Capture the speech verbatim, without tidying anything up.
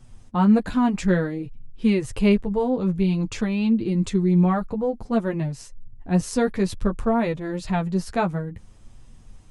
On the contrary, he is capable of being trained into remarkable cleverness, as circus proprietors have discovered.